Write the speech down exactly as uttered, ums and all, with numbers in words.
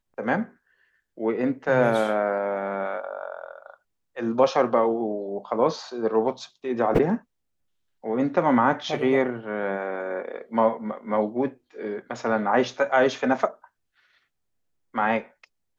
تمام. وانت ماشي. البشر بقوا خلاص، الروبوتس بتقضي عليها، وانت ما معكش حلو ده. غير آه، مو- موجود، آه، مثلا عايش عايش في نفق معاك.